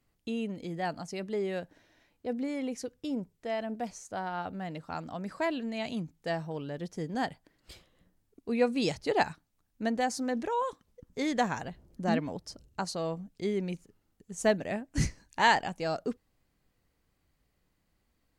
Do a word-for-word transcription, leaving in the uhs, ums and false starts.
in i den. Alltså jag blir ju jag blir liksom inte den bästa människan av mig själv när jag inte håller rutiner. Och jag vet ju det. Men det som är bra i det här däremot, mm. alltså i mitt sämre, är att jag upp